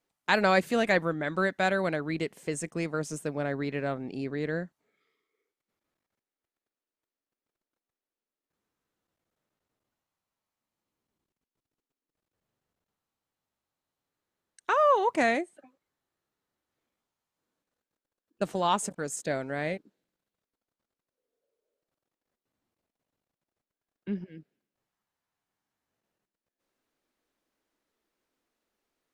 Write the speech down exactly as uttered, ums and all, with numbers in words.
I don't know. I feel like I remember it better when I read it physically versus than when I read it on an e-reader. Oh, okay. The Philosopher's Stone, right? Hmm.